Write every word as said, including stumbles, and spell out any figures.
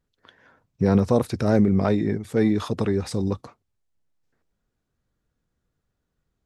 يعني تعرف تتعامل مع أي في أي خطر يحصل لك.